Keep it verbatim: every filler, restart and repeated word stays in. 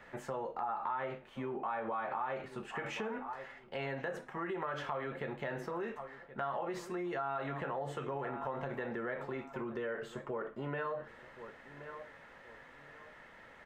cancel uh, I Q I Y I subscription, and that's pretty much how you can cancel it. Now obviously uh, you can also go and contact them directly through their support email.